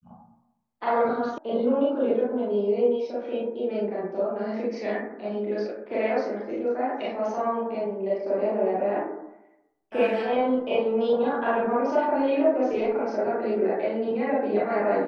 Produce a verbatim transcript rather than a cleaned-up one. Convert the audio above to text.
A lo mejor el único libro que me leí de inicio a fin y me encantó, no es de ficción, es incluso, creo, si no estoy equivocada, es basado en la historia de la vida real, que es Ajá. el, el niño, a lo mejor no sabes cuál es el libro, pero sí debes conocer la película, El niño de la pijama de rayas.